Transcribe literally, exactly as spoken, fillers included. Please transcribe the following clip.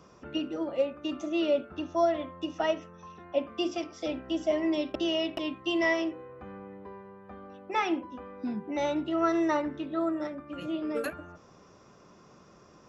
eighty-two, eighty-three, eighty-four, eighty-five, eighty-six, eighty-seven, eighty-eight, eighty-nine, ninety, hmm. ninety-one, ninety-two, ninety-three, ninety-four.